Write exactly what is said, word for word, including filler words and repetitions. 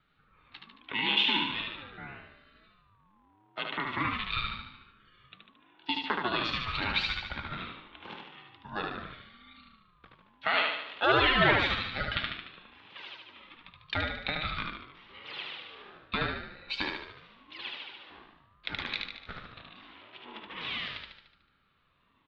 Reassured. I prefer these purple lights, of course. Hi. Oh, yes.